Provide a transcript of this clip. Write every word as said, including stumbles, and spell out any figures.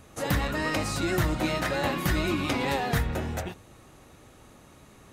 انا ماشي وجبال فيا